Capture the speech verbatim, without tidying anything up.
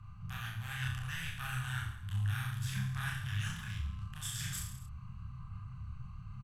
Paraguai Apuleia e Paraná, Dourado, Rio Pardo, Leandro e Poços Rios.